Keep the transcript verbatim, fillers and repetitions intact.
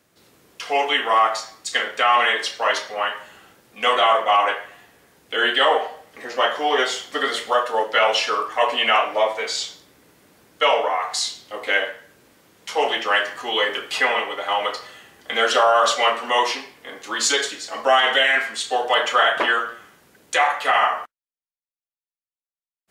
Totally rocks. It's going to dominate its price point. No doubt about it. There you go. And here's my coolest. Look at this retro Bell shirt. How can you not love this? Bell rocks. Okay. Totally drank the Kool-Aid. They're killing it with the helmets. And there's our R S one promotion in three sixties. I'm Brian Van from Sport Bike Track Gear dot com.